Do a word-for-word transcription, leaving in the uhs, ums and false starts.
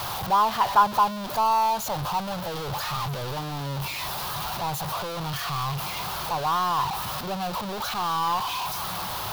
ได้ค่ะตอนตอนนี้ก็ส่งข้อมูลไปอยู่ค่ะเดี๋ยวยังไงรอสักครู่นะคะแต่ว่ายังไงคุณลูกค้า